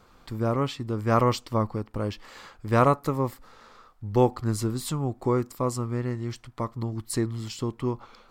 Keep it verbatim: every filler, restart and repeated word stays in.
вярваш и да вярваш това, което правиш. Вярата в Бог, независимо кой, това за мен е нещо пак много ценно, защото